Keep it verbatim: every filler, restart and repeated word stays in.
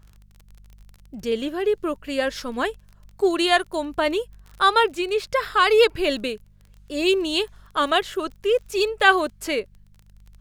Delivery প্রক্রিয়ার সময় courier company আমার জিনিসটা হারিয়ে ফেলবে এই নিয়ে আমার সত্যিই চিন্তা হচ্ছে।